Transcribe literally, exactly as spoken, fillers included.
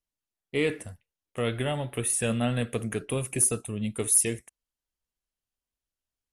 Это — программа профессиональной подготовки сотрудников сектора.